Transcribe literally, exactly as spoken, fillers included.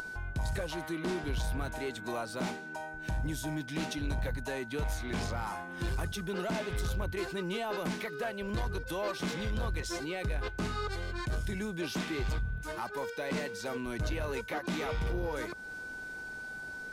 Скажи, ты любишь смотреть в глаза незамедлительно, когда идет слеза? А тебе нравится смотреть на небо, когда немного дождь, немного снега? Ты любишь петь, а повторять за мной делай, как я, пой.